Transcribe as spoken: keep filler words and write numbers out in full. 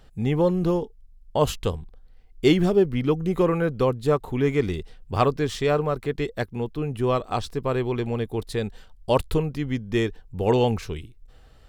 নিবন্ধ অষ্টম, এইভাবে বিলগ্নিকরণের দরজা খুলে গেলে ভারতের শেয়ার মার্কেটে এক নতুন জোয়ার আসতে পারে বলে মনে করছেন অর্থনীতিবিদদের বড় অংশই